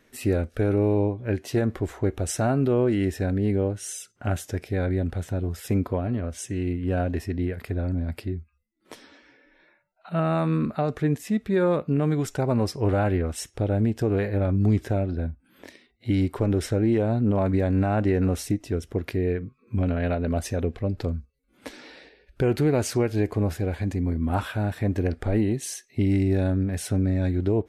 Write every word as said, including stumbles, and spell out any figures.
Pero el tiempo fue pasando y hice amigos hasta que habían pasado cinco años y ya decidí a quedarme aquí. Um, al principio no me gustaban los horarios. Para mí todo era muy tarde. Y cuando salía no había nadie en los sitios porque, bueno, era demasiado pronto. Pero tuve la suerte de conocer a gente muy maja, gente del país, y um, eso me ayudó